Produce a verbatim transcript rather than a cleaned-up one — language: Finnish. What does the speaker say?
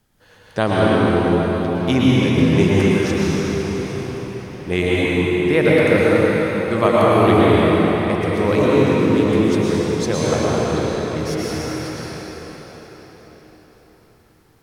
Tämä on Intelli-Next. Niin, tiedätkö, hyvä kuulija, että tuo Intelli-Next, se on